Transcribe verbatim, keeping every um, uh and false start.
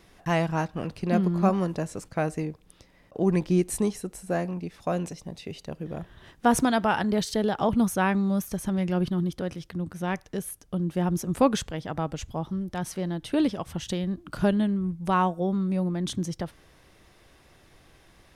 heiraten und Kinder mhm. bekommen und das ist quasi, ohne geht's nicht sozusagen, die freuen sich natürlich darüber. Was man aber an der Stelle auch noch sagen muss, das haben wir, glaube ich, noch nicht deutlich genug gesagt, ist, und wir haben es im Vorgespräch aber besprochen, dass wir natürlich auch verstehen können, warum junge Menschen sich da